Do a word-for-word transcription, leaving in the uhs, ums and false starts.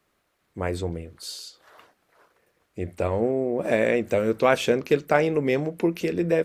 mais ou menos. Então, é, então eu tô achando que ele tá indo mesmo porque ele deve